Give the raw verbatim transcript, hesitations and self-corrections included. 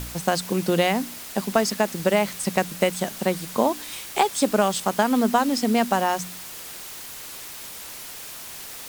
στα Στάση Κουλτουρέ. Έχω πάει σε κάτι Μπρέχτ, σε κάτι τέτοια τραγικό. Έτυχε πρόσφατα να με πάνε σε μια παράσταση